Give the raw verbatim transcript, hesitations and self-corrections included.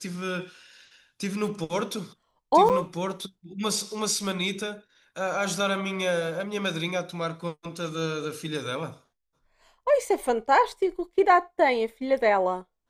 Estive tive no Porto, estive Oh, no Porto uma, se- uma semanita a, a ajudar a minha, a minha madrinha a tomar conta da, da filha dela. oh, isso é fantástico! Que idade tem a filha dela?